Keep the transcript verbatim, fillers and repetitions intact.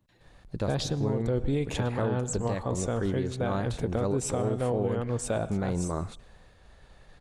دشت مردابی کم ارز ماهاسفید در امتداد ساحل اقیانوس اطلس